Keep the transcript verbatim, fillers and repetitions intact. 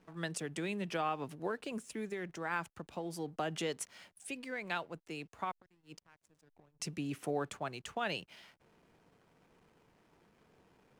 Governments are doing the job of working through their draft proposal budgets, figuring out what the property taxes are going to be for twenty twenty.